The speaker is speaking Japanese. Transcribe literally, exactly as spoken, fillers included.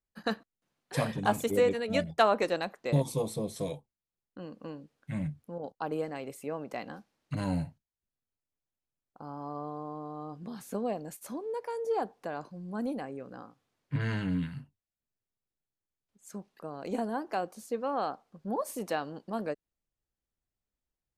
ちゃんとあ、姿勢でね、言ったわけじゃなくて、そうそうそうそうんうん、う。うん。もうありえないですよ、みたいな。うん。あー、まあそうやな。そんな感じやったらほんまにないよな。うん。そっか。いや、なんか私は、もしじゃあ、万が